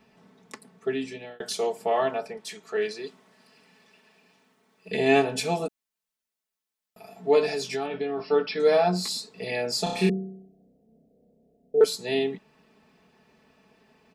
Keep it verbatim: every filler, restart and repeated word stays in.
Pretty generic so far, nothing too crazy. And until the uh, what has Johnny been referred to as? And some people first name